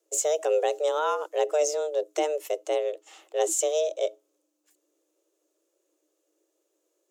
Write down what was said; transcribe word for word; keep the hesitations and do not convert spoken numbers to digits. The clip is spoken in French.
série comme Black Mirror, la cohésion de thèmes fait-elle la série est